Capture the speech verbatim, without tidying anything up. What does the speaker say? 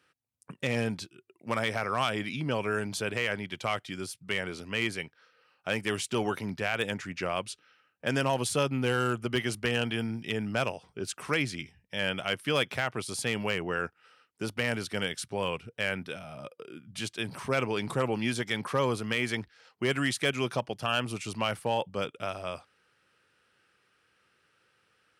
And when I had her on, I had emailed her and said, hey, I need to talk to you. This band is amazing. I think they were still working data entry jobs. And then all of a sudden, they're the biggest band in, in metal. It's crazy. And I feel like Capra's the same way, where this band is going to explode. And uh, just incredible, incredible music. And Crow is amazing. We had to reschedule a couple times, which was my fault. But uh,